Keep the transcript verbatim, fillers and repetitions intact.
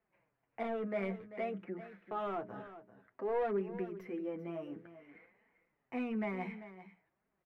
Amen. Thank you, Father. Glory be to your name. Amen.